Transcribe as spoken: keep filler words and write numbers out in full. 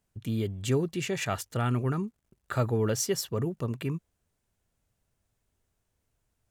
भारतीयज्योतिषशास्त्रानुगुणं खगोळस्य स्वरूपं किम्?